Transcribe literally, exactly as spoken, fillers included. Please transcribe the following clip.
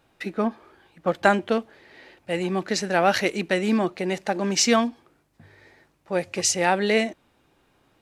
Y por tanto pedimos que se trabaje y pedimos que en esta comisión pues que se hable